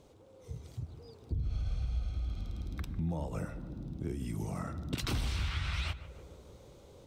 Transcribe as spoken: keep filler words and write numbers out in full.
Mahler, there you are.